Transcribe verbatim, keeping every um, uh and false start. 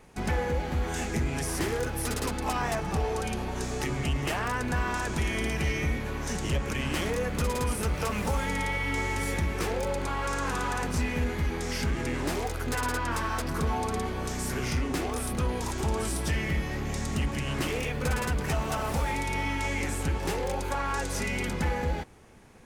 И на сердце тупая боль, ты меня набери, я приеду за тобой. Дома один, шире окна открой, свежий воздух пусти, не пьяней, брат, головой, если плохо тебе.